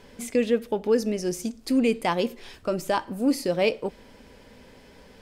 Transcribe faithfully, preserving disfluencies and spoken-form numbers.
ce que je propose, mais aussi tous les tarifs. Comme ça, vous serez au